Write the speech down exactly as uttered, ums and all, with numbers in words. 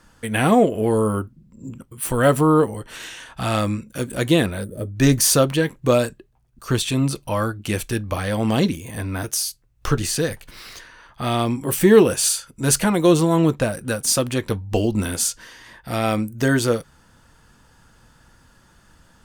right now or forever, or um, again, a, a big subject, but Christians are gifted by Almighty, and that's pretty sick. Um, or fearless. This kind of goes along with that, that subject of boldness. Um, there's a